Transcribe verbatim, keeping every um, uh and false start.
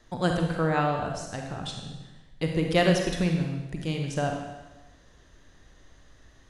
Don't let them corral us, I caution. If they get us between them, the game is up.